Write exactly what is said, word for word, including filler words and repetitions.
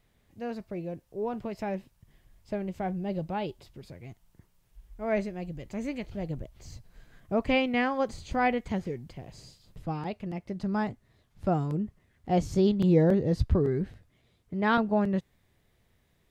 those are pretty good. one point five seven five megabytes per second. Or is it megabits? I think it's megabits. Okay, now let's try the tethered test. Wi-Fi connected to my phone, as seen here as proof. And now I'm going to